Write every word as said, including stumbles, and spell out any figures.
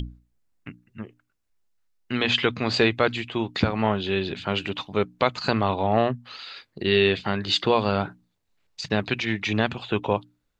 Oui. Mais je le conseille pas du tout, clairement. J'ai, j'ai- enfin, je le trouvais pas très marrant. Et enfin, l'histoire, euh, c'était un peu du, du n'importe quoi.